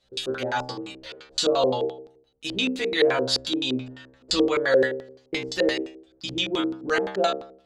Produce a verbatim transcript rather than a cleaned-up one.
for gasoline. So he figured out a scheme to where instead he would rack up